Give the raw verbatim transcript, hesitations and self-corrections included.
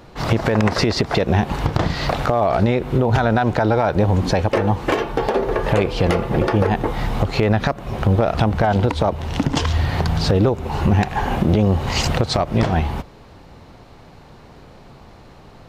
นี่เป็นสี่สิบเจ็ดนะฮะก็อันนี้ลูกห้าระนาดกันแล้วก็เดี๋ยวผมใส่เข้าไปเนาะให้เขียนอีกทีนะฮะโอเคนะครับผมก็ทำการทดสอบใส่ลูกนะฮะยิงทดสอบนิดหน่อย